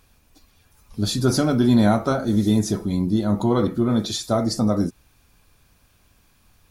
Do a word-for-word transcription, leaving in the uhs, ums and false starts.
La situazione delineata evidenzia quindi ancora di più la necessità di standardizzare